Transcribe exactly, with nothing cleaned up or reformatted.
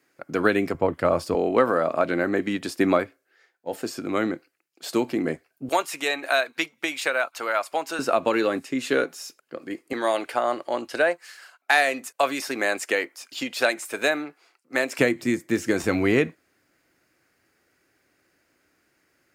the Red Inca podcast or wherever else. I don't know. Maybe you're just in my office at the moment, stalking me. Once again, uh, big, big shout out to our sponsors, our Bodyline t-shirts. Got the Imran Khan on today. And obviously Manscaped. Huge thanks to them. Manscaped is, this is going to sound weird,